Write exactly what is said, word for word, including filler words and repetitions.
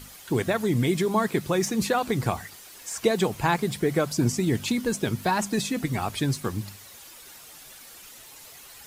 with every major marketplace and shopping cart. Schedule package pickups and see your cheapest and fastest shipping options from